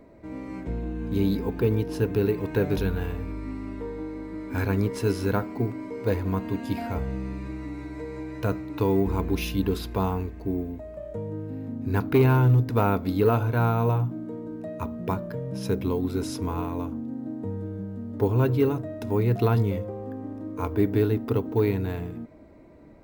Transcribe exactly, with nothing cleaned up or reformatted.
Její okenice byly otevřené, hranice zraku ve hmatu ticha. Ta touha buší do spánků. Na piánu tvá víla hrála a pak se dlouze smála. Pohladila tvoje dlaně, aby byly propojené.